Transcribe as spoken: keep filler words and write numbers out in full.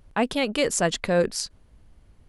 I can't get such coats.